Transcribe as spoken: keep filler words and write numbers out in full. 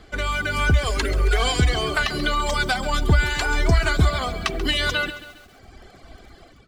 No, no, no, no, no, no. I know what I want when I wanna go. Me and